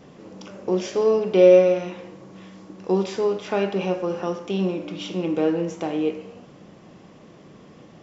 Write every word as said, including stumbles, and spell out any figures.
also there also try to have a healthy nutrition and balanced diet